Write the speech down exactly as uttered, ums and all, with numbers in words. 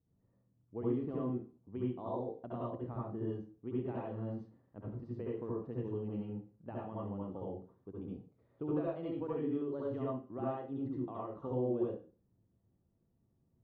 where you can read all about the contest, read the guidelines, and participate for potentially winning that one-on-one call with me. So without any further ado, let's jump right into our call with